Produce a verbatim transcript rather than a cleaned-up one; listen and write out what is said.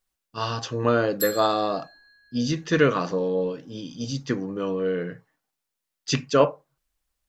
아, 정말 내가 이집트를 가서 이 이집트 문명을 직접